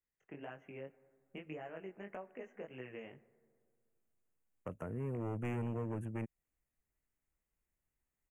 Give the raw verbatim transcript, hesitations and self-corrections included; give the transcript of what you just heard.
Last year. ये बिहार वाले इतना टॉप कैसे कर ले रहे हैं? पता नहीं, वो भी उनको कुछ भी